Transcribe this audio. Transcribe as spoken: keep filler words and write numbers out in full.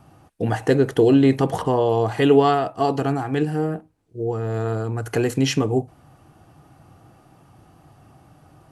ومحتاجك تقول لي طبخة حلوة اقدر انا اعملها وما تكلفنيش مجهود